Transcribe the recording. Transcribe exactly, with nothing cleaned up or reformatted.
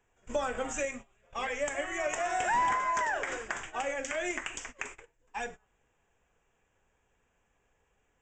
Come on, come sing. All right, yeah, here we go. Yeah! All right, guys, ready? I